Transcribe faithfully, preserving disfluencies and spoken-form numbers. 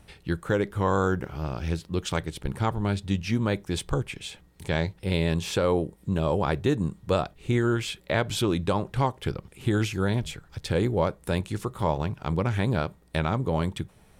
Your credit card uh, has looks like it's been compromised. Did you make this purchase? Okay. And so, no, I didn't. But here's absolutely don't talk to them. Here's your answer. I tell you what, thank you for calling. I'm going to hang up and I'm going to